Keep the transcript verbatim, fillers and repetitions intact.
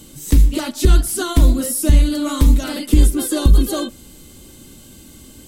Got Chuck's on with Saint Laurent. Gotta kiss myself, I'm so